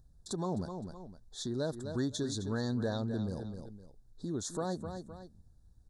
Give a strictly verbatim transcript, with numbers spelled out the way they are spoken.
a moment, she left breeches and ran down to milk. He was frightened.